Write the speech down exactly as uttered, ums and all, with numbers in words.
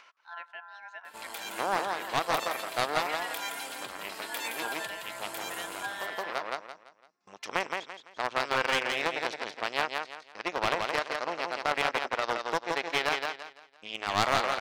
Mucho menos. Estamos hablando de Reino Unido, mientras que en España, les digo, Valencia, Cataluña, Cantabria han recuperado el toque de queda y Navarra